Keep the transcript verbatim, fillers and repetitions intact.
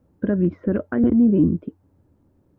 sopravvissero agli anni venti.